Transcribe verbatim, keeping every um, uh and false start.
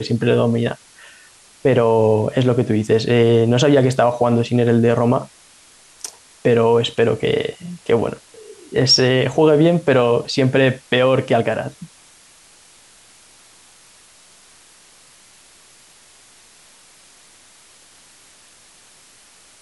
siempre le domina. Pero es lo que tú dices. Eh, no sabía que estaba jugando Sinner el de Roma, pero espero que, que bueno, ese juegue bien, pero siempre peor que Alcaraz.